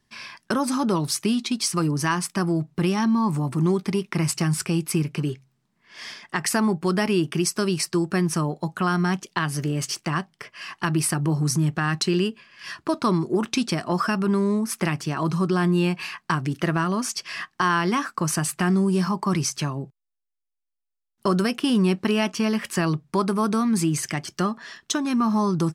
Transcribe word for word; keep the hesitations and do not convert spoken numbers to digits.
rozhodol vstýčiť svoju zástavu priamo vo vnútri kresťanskej cirkvi. Ak sa mu podarí Kristových stúpencov oklamať a zviesť tak, aby sa Bohu znepáčili, potom určite ochabnú, stratia odhodlanie a vytrvalosť a ľahko sa stanú jeho korisťou. Odveký nepriateľ chcel podvodom získať to, čo nemohol do